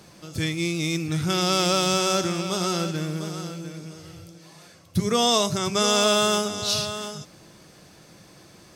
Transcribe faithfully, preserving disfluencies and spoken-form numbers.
این هر منه تو راهمش